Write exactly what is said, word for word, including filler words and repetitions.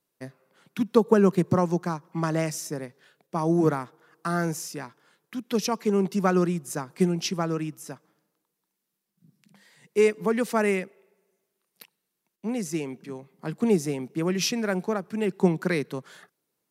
tutto quello che provoca malessere, paura, ansia, tutto ciò che non ti valorizza, che non ci valorizza. E voglio fare un esempio, alcuni esempi, e voglio scendere ancora più nel concreto,